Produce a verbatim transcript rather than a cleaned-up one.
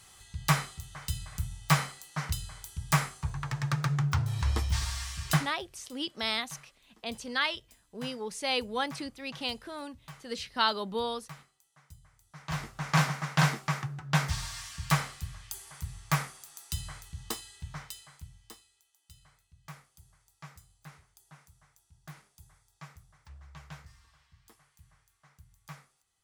Night sleep mask, and tonight we will say one two three Cancun to the Chicago Bulls.